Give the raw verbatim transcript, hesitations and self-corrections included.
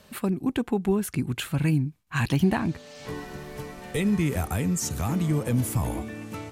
von Ute Poburski und Schwerin. Herzlichen Dank. N D R eins Radio M V